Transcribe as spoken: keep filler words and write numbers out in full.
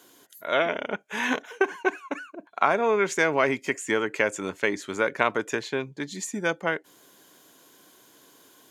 Uh, I don't understand why he kicks the other cats in the face. Was that competition? Did you see that part?